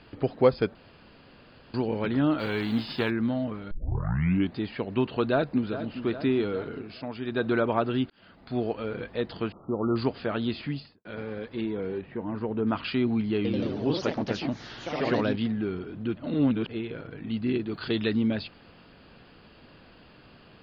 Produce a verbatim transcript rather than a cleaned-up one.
Pourquoi cette... Bonjour Aurélien, euh, initialement euh, il était sur d'autres dates, nous avons souhaité euh, changer les dates de la braderie pour euh, être sur le jour férié suisse euh, et euh, sur un jour de marché où il y a une grosse fréquentation sur la ville de Thon, et euh, l'idée est de créer de l'animation.